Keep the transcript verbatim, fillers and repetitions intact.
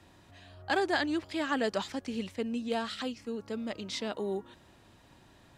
أراد أن يبقي على تحفته الفنية، حيث تم إنشاء